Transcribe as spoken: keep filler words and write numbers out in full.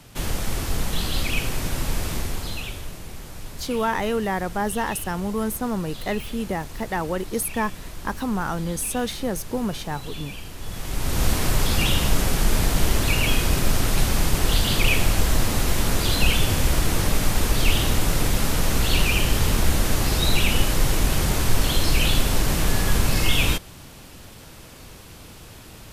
cewa a yau Laraba za a samu ruwan sama mai ƙarfi da kaɗawar iska a kan ma'aunin Celsius goma sha hudu.